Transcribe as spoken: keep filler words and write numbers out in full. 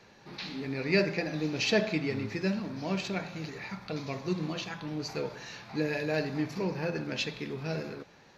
يعني الرياضي كان عنده مشاكل يعني في ذهنه وماش راح يحقق المردود وماش يحقق المستوى العالي. من فروض هذه المشاكل وهذا